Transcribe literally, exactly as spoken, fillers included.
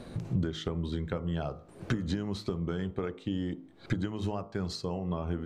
deixamos encaminhado. Pedimos também para que, pedimos uma atenção na revisão